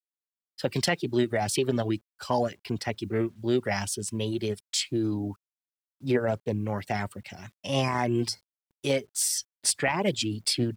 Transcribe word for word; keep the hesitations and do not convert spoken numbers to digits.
So Kentucky bluegrass, even though we call it Kentucky bluegrass, is native to Europe and North Africa. And its strategy to